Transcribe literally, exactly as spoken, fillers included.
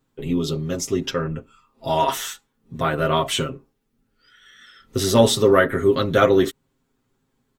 and he was immensely turned off by that option. This is also the Riker who undoubtedly